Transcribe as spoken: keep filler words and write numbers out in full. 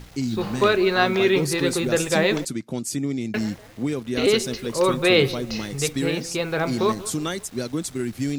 Super इनामी ring series को इधर लिखा है टेस्ट और बेस्ट। देखते हैं इसके अंदर हमको